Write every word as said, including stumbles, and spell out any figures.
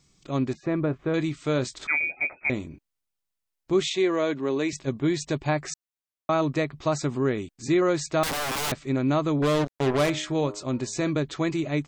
on December thirty-first, twenty eighteen. Bushiroad released a booster pack style deck plus of Re Zero Star Life in Another World for Way Schwartz on December twenty-eighth,